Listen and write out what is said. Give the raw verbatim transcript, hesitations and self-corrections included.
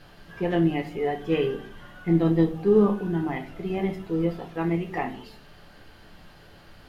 Fue a la Universidad Yale, en donde obtuvo una maestría en estudios afroamericanos.